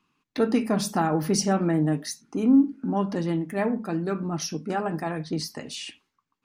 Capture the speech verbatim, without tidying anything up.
Tot i que està oficialment extint, molta gent creu que el llop marsupial encara existeix.